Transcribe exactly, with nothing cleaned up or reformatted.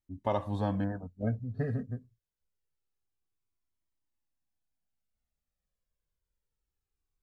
Um parafuso a menos, né?